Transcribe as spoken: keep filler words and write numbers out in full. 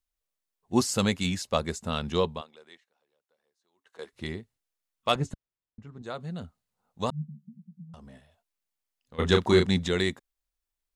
उस समय की ईस्ट पाकिस्तान, जो अब बांग्लादेश कहा जाता है, से उठ करके पाकिस्तान पंजाब है ना, वहां में आया। और जब कोई अपनी जड़ें